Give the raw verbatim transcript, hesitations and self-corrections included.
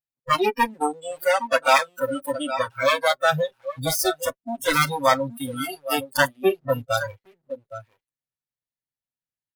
पर्यटन भूमि का पटाल कभी कभी बढ़ाया जाता है, जिससे चप्पू चलाने वालों के लिए एक कॉकपिट बनता है।